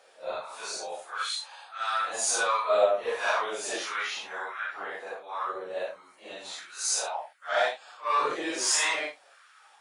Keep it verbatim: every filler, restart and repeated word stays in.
uh, physical first. Um, and so uh, if that were the situation here, we're going to create that water would then move into the cell, right? Well, we can do the same